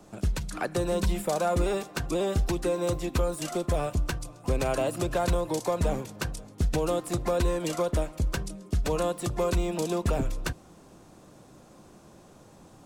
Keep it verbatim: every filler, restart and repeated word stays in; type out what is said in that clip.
Bad energy far away, way. Good energy comes with paper. When I rise, make I no go come down. Mo rántí pọ́ lé mi bọ́ta. Mo rántí pọ́ ní mo lókà.